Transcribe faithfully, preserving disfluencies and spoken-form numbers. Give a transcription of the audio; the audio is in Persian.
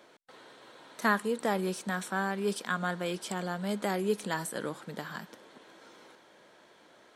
تغییر در یک نفر، یک عمل و یک کلمه در یک لحظه رخ می‌دهد.